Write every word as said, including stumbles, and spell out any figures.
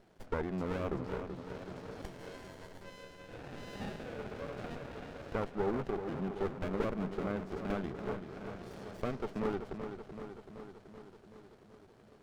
spreading the word of God. Сейчас во утро, после января начинается молитва. Сантос молится, молится, молится, молится.